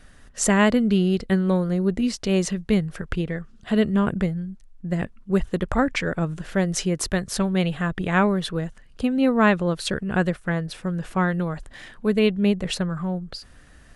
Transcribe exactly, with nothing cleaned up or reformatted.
Sad indeed and lonely would these days have been for Peter, had it not been that with the departure of the friends he had spent so many happy hours with, came the arrival of certain other friends from the far north, where they had made their summer homes.